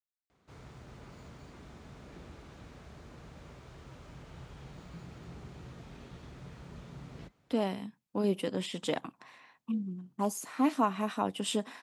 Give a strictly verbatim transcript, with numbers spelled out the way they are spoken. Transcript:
对，我也觉得是这样。嗯，还是还好还好，就是